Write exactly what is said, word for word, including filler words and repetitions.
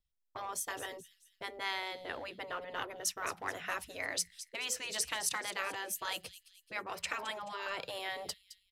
almost seven. And then we've been non-monogamous for about four and a half years. It basically just kind of started out as like we were both traveling a lot and